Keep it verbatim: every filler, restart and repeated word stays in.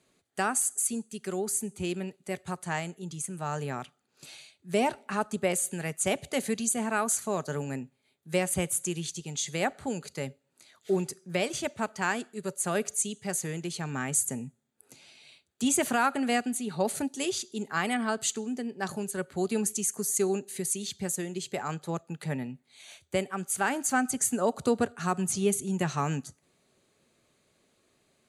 Das sind die großen Themen der Parteien in diesem Wahljahr. Wer hat die besten Rezepte für diese Herausforderungen? Wer setzt die richtigen Schwerpunkte? Und welche Partei überzeugt Sie persönlich am meisten? Diese Fragen werden Sie hoffentlich in eineinhalb Stunden nach unserer Podiumsdiskussion für sich persönlich beantworten können. Denn am zweiundzwanzigsten Oktober haben Sie es in der Hand.